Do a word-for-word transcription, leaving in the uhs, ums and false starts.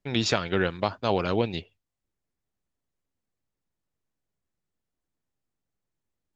心里想一个人吧。那我来问你，